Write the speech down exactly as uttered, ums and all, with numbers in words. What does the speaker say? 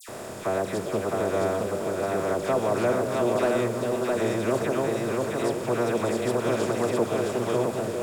para que esto para acabo de hablar de un taller de hidrógeno, hidrógeno, por el